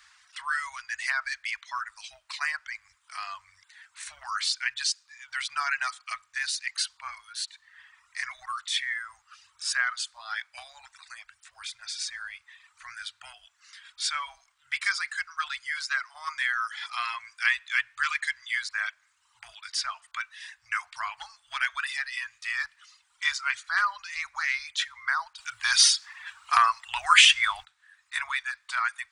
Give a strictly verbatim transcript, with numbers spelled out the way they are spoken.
through and then have it be a part of the whole clamping um, force. I just, there's not enough of this exposed in order to satisfy all of the clamping force necessary from this bolt. So because I couldn't really use that on there, um, I, I really couldn't use that bolt itself, but no problem. What I went ahead and did is I found a way to mount this um, lower shield in a way that uh, I think